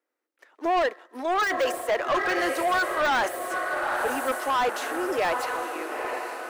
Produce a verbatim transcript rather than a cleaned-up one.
Lord, Lord, they said, open the door for us. But he replied, truly I tell you,